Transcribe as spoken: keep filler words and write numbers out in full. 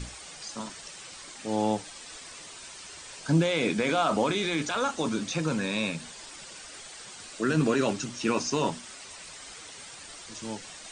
있어. 어. 근데 내가 머리를 잘랐거든, 최근에. 원래는 머리가 엄청 길었어. 그래서